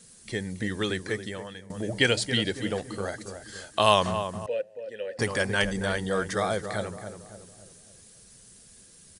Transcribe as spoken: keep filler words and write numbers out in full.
can be really picky on, and we'll get us beat if we don't correct. Um, but you know, I think that ninety-nine yard drive kind of